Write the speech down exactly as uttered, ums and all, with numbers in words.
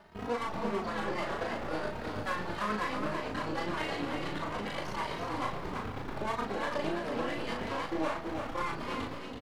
พวกครูมาแล้วแต่เออการเท่าไหนเมื่อไหร่ทำได้ไหมอะไรไหมเขาก็ไม่ได้ใช้หรอกเพราะว่าคนอื่นอาจจะยุ่งกับอะไรอย่างเงี้ยกลัวกลัวว่า